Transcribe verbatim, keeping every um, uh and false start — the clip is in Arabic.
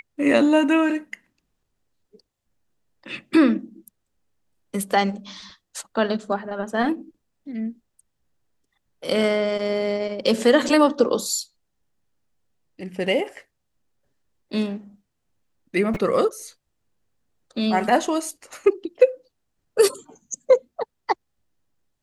يلا دورك. استني، افكر لك في واحدة مثلا. مم. آه، الفراخ ليه ما بترقص؟ الفراخ مم. ليه ما بترقص؟ ما مم. عندهاش وسط.